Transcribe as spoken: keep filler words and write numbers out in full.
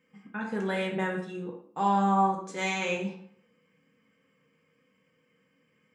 I could lay in bed with you all day.